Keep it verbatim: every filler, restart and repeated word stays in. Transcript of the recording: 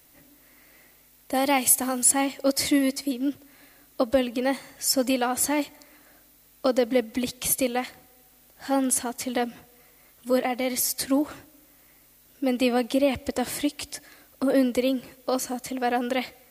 Da reiste han seg og truet vinden og bølgene, så de la seg, og det ble blikkstille. Han sa til dem, hvor er deres tro? Men de var grepet av frykt og undring og sa til hverandre,